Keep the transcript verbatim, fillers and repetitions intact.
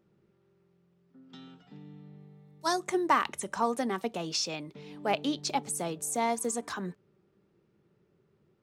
Welcome back to Calder Navigation, where each episode serves as a compass